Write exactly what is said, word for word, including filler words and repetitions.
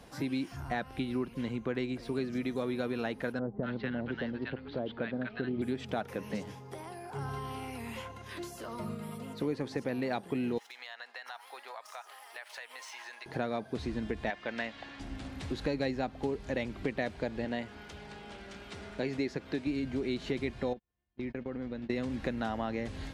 किसी भी ऐप की ज़रूरत नहीं पड़ेगी। सो इस वीडियो को अभी का भी लाइक कर देना, चैनल पर नए चैनल को सब्सक्राइब कर देना। चलिए वीडियो स्टार्ट करते हैं। सो सबसे पहले आपको लॉबी में आना, देन आपको जो आपका लेफ्ट साइड में सीज़न दिख रहा होगा, आपको सीज़न पे टैप करना है। उसका गाइस आपको रैंक पे टैप कर देना है। गाइस देख सकते हो कि जो एशिया के टॉप लीडर बोर्ड में बंदे हैं उनका नाम आ गया है।